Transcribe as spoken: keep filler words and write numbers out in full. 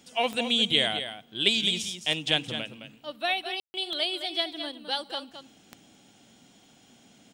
of the media, ladies and gentlemen. A very good evening, ladies and gentlemen. Welcome.